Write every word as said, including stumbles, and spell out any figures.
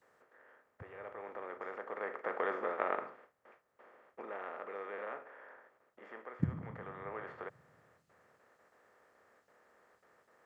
te llegan a preguntar de cuál es la correcta, cuál es la, la verdadera, y siempre ha sido como que a lo largo de la historia